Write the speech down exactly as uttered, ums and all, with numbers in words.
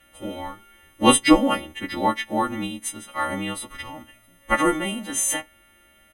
Corps was joined to George Gordon Meade's Army of the Potomac, but remained a sec